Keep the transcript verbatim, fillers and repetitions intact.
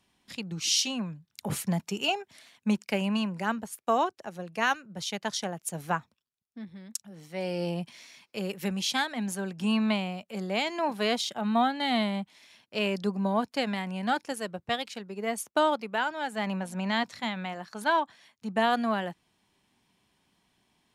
חידושים אופנתיים מתקיימים גם בספורט, אבל גם בשטח של הצבא. ו, ומשם הם זולגים אלינו, ויש המון דוגמאות מעניינות לזה. בפרק של בגדי ספורט דיברנו על זה, אני מזמינה אתכם לחזור, דיברנו על